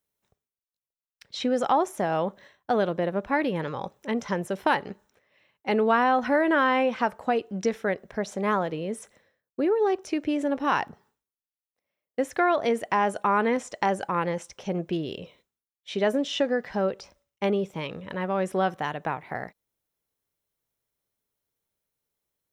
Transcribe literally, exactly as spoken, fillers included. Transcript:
She was also a little bit of a party animal and tons of fun. And while her and I have quite different personalities, we were like two peas in a pod. This girl is as honest as honest can be. She doesn't sugarcoat anything, and I've always loved that about her.